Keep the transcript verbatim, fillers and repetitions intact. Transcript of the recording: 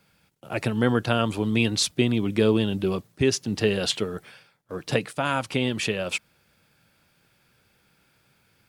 I can remember times when me and Spinny would go in and do a piston test or or take five camshafts.